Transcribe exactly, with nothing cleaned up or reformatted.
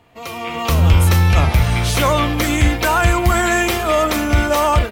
Show me thy way, O Lord.